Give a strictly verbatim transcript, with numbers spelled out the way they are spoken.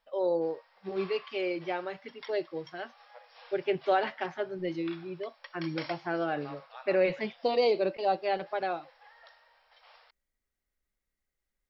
o muy de que llama este tipo de cosas, porque en todas las casas donde yo he vivido, a mí me ha pasado algo. Pero esa historia yo creo que va a quedar para,